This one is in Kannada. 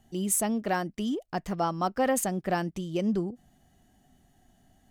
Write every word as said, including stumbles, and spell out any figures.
ಸಂಕ್ರಾಂತಿ ಅಥವಾ ಮಕರ ಸಂಕ್ರಾಂತಿ ಎಂದು